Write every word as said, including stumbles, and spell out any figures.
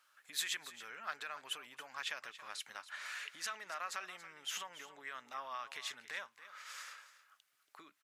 있으신 분들 안전한 곳으로 이동하셔야 될 것 같습니다. 이상민 나라살림 수석연구위원 나와 계시는데요. 그